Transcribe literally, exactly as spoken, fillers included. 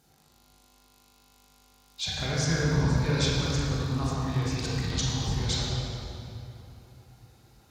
Se carece de conocida de su muerte cuando una familia decide que las conocidas a